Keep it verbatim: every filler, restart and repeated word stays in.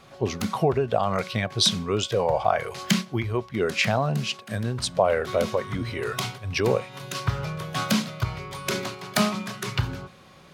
was recorded on our campus in Rosedale, Ohio. We hope you are challenged and inspired by what you hear. Enjoy.